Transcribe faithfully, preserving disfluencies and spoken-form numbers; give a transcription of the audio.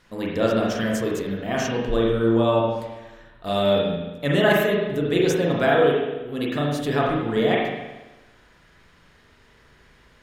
Only does not translate to international play very well. Um, and then I think the biggest thing about it when it comes to how people react,